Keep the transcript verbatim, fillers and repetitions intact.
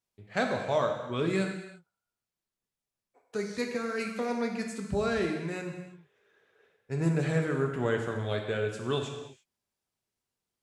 Have a heart, will you? Like, that guy, he finally gets to play, and then and then to have it ripped away from him like that, it's a real